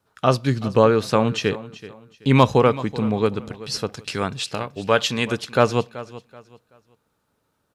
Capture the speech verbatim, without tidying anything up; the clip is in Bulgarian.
Аз бих добавил само, че има хора, които могат да приписват такива неща, обаче не и да ти казват